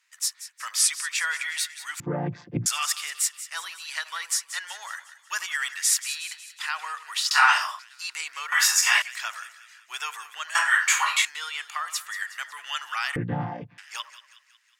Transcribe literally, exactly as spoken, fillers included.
From superchargers, roof racks, exhaust kits, L E D headlights, and more. Whether you're into speed, power, or style, eBay Motors has got you covered. With over one hundred twenty-two million parts for your number one ride or die, you'll...